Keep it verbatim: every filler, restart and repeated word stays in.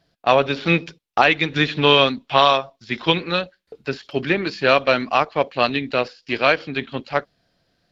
Aber das sind eigentlich nur ein paar Sekunden. Das Problem ist ja beim Aquaplaning, dass die Reifen den Kontakt